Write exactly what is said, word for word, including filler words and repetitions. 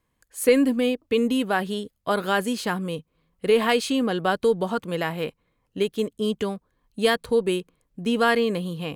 سندھ میں پنڈی واہی اور غازی شاہ میں رہائشی ملبہ تو بہت ملا ہے لیکن اینٹوں یا تھوبے دیواریں نہیں ہیں ۔